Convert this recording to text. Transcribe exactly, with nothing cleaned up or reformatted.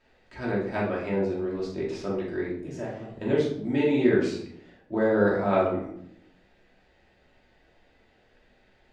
kind of had my hands in real estate to some degree. Exactly. And there's many years where um,